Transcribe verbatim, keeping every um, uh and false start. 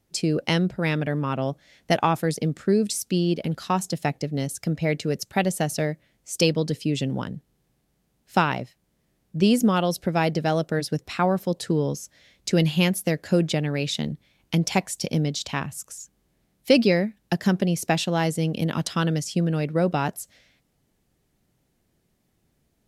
to M-parameter model that offers improved speed and cost-effectiveness compared to its predecessor, Stable Diffusion one. Five. These models provide developers with powerful tools to enhance their code generation and text-to-image tasks. Figure, a company specializing in autonomous humanoid robots,